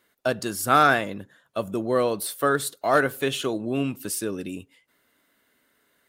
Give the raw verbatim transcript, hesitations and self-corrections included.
a design of the world's first artificial womb facility